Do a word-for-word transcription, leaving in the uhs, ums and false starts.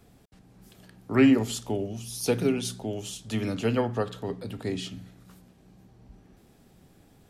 Range of schools: secondary schools giving a general practical education.